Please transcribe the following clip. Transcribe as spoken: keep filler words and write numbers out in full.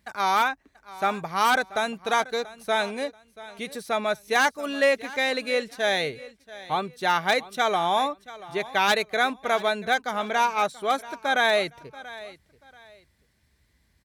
आ संभार तंत्रक संग किछु समस्याक उल्लेख कयल गेल छै। हम चाहैत छलहुँ जे कार्यक्रम प्रबंधक हमरा आश्वस्त करथि।